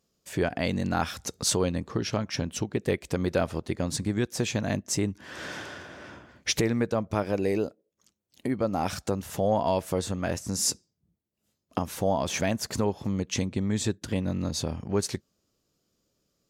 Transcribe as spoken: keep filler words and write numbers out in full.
für eine Nacht so in den Kühlschrank, schön zugedeckt, damit einfach die ganzen Gewürze schön einziehen. Stelle mir dann parallel über Nacht dann Fond auf, also meistens ein Fond aus Schweinsknochen mit schön Gemüse drinnen, also Wurzel,